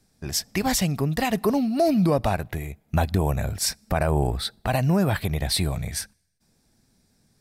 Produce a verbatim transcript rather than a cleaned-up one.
te vas a encontrar con un mundo aparte. McDonald's, para vos, para nuevas generaciones.